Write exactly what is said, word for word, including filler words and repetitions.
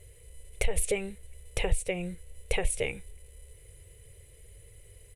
Testing, testing, testing.